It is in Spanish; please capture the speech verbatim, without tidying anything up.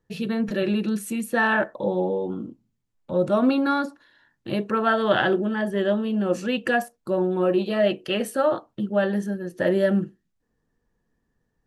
elegir entre Little Caesar o, o Domino's. He probado algunas de Domino's ricas con orilla de queso, igual esas estarían.